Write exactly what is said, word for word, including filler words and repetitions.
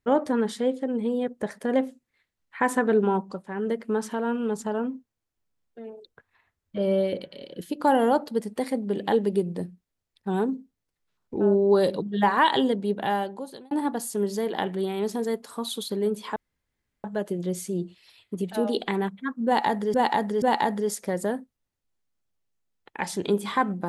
القرارات انا شايفة ان هي بتختلف حسب الموقف. عندك مثلا مثلا آه، في قرارات بتتاخد بالقلب جدا، تمام، اه. و- والعقل بيبقى جزء منها بس مش زي القلب. يعني مثلا زي التخصص اللي انت حابة تدرسيه، انت بتقولي اه. انا حابة ادرس بقى ادرس بقى ادرس كذا عشان انت حابة.